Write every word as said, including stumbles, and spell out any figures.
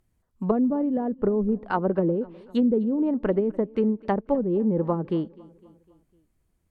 பன்வாரிலால் புரோஹித் அவர்களே இந்த யூனியன் பிரதேசத்தின் தற்போதைய நிர்வாகி.